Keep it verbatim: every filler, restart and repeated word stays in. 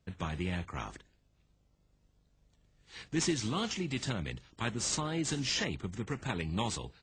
by the aircraft. This is largely determined by the size and shape of the propelling nozzle,